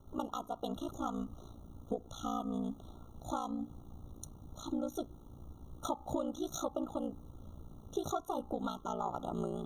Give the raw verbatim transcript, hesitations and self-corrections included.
มันอาจจะเป็นแค่ความผูกพันความความรู้สึกขอบคุณที่เขาเป็นคนที่เข้าใจกูมาตลอดอะมึง